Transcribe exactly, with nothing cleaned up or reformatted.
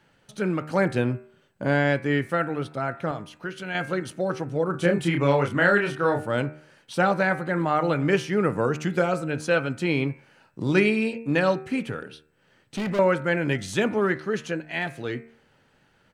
Justin McClinton at the Federalist dot com. Christian athlete and sports reporter Tim Tebow has married his girlfriend, South African model and Miss Universe two thousand seventeen, Lee Nell Peters. Tebow has been an exemplary Christian athlete